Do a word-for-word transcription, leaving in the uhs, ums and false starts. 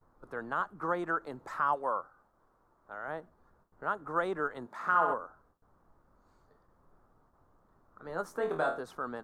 but they're not greater in power. All right? They're not greater in power. I mean, let's think about this for a minute.